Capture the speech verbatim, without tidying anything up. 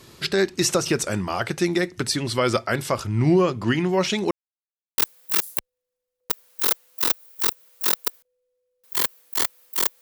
stellt. Ist das jetzt ein Marketing-Gag, beziehungsweise einfach nur Greenwashing?